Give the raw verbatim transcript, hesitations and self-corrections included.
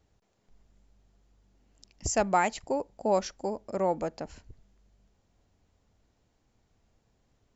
собачку кошку роботов